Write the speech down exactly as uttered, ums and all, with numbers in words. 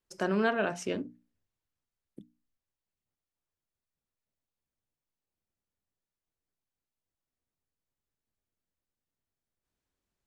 está en una relación.